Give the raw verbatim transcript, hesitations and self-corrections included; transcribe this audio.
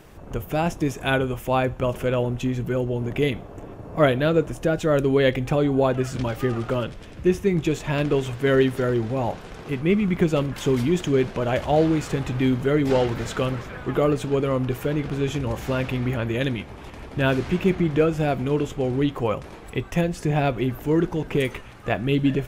the fastest out of the five belt-fed L M Gs available in the game. Alright, now that the stats are out of the way, I can tell you why this is my favorite gun. This thing just handles very, very well. It may be because I'm so used to it, but I always tend to do very well with this gun, regardless of whether I'm defending a position or flanking behind the enemy. Now, the P K P does have noticeable recoil. It tends to have a vertical kick that may be